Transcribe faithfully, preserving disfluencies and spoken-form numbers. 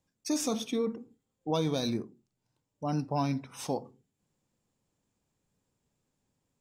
Just substitute y value one point four.